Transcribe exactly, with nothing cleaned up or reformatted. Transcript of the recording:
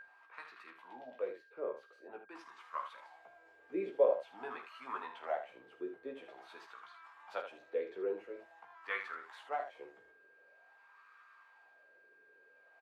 repetitive, rule-based tasks in a business process. These bots mimic human interactions with digital systems, such as data entry, data extraction,